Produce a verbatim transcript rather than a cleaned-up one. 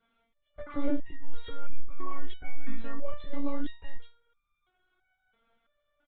A crowd of people surrounded by large balloons are watching a large event.